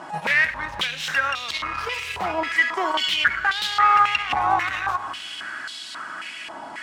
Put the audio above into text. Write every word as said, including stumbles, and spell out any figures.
very special. Just seem to do it fine.